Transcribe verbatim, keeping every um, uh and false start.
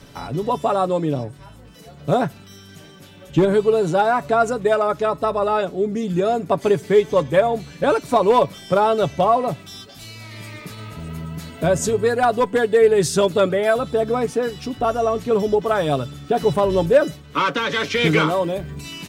Ah, não vou falar nome não. Hã? Tinha que regularizar a casa dela, que ela tava lá humilhando para prefeito Odelmo. Ela que falou para Ana Paula. É, se o vereador perder a eleição também, ela pega e vai ser chutada lá onde que ele arrumou para ela. Quer que eu fale o nome dele? Ah, tá, já chega. Não, né?